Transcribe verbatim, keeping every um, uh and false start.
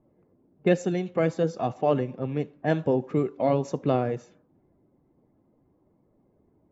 Gasoline prices are falling amid ample crude oil supplies.